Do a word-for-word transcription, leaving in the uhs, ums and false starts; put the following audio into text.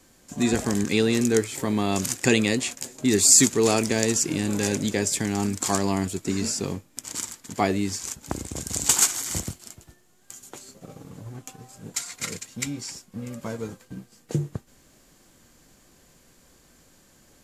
These are from Alien. They're from uh, Cutting Edge. These are super loud, guys, and uh, you guys turn on car alarms with these, so buy these. So, how much is this? By the piece. You need to buy by the piece.